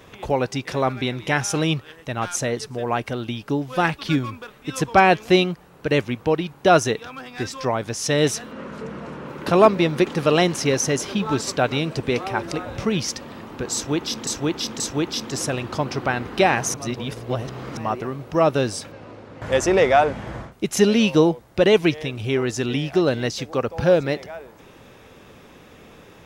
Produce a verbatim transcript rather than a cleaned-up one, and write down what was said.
quality Colombian gasoline, then I'd say it's more like a legal vacuum. It's a bad thing, but everybody does it, this driver says. Colombian Victor Valencia says he was studying to be a Catholic priest, but switched, switched, switched to selling contraband gas to mother and brothers. Es ilegal. It's illegal, but everything here is illegal unless you've got a permit.